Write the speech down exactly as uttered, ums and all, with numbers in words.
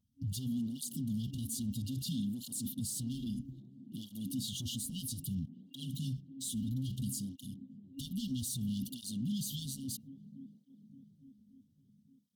девяносто два процента детей, выходцев из семей, и в две тысячи шестнадцатом только сорок два процента. Тогда массовые отказы были связаны с